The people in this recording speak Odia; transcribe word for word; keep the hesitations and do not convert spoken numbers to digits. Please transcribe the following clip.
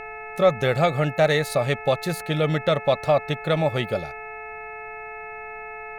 ମାତ୍ର ଦେଢ଼ ଘଣ୍ଟାରେ ଶହେ ପଚିଶ କିଲୋମିଟର ପଥ ଅତିକ୍ରମ ହୋଇଗଲା ।